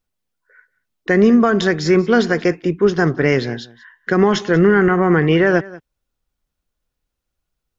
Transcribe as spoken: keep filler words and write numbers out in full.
Tenim bons exemples d'aquest tipus d'empreses, que mostren una nova manera de